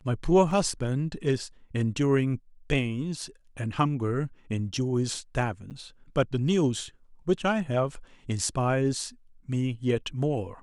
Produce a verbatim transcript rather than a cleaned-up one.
My poor husband is enduring pains and hunger in Jewish taverns, but the news which I have inspires me yet more.